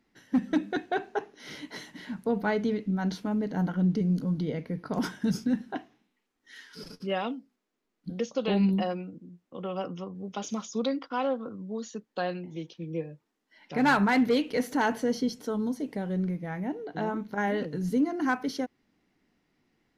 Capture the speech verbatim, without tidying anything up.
Wobei die manchmal mit anderen Dingen um die Ecke kommen. Ja. Bist du denn, Um, ähm, oder wa- wo- was machst du denn gerade? Wo ist jetzt dein Weg Genau, hingegangen? mein Weg ist tatsächlich zur Musikerin gegangen, ähm, weil Oh. Singen habe ich ja